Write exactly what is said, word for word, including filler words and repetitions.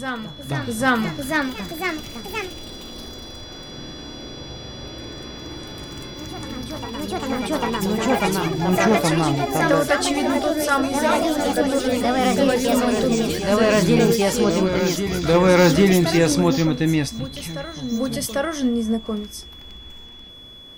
Замок, замок, замок, замок, замок, замок. Ну что там, ну что там, ну что там, ну что там, это вот очевидно тот самый замок. Давай разделимся, давай разделимся и осмотрим это место. Давай разделимся и осмотрим это место. Будь осторожен, незнакомец.